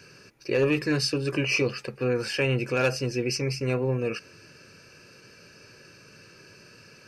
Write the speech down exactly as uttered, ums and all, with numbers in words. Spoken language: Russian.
Следовательно, суд заключил, что провозглашение Декларации независимости не было нарушено.